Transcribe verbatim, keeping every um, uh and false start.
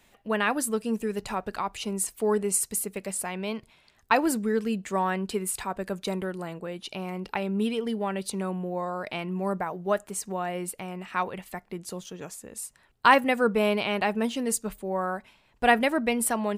When I was looking through the topic options for this specific assignment, I was weirdly drawn to this topic of gendered language, and I immediately wanted to know more and more about what this was and how it affected social justice. I've never been, and I've mentioned this before, but I've never been someone